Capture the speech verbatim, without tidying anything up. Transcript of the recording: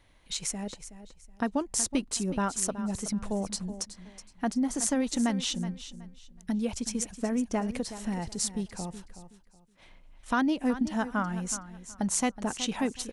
she said. I want to speak to you about something that is important and necessary to mention, and yet it is a very delicate affair to speak of. Fanny opened her eyes and said that she hoped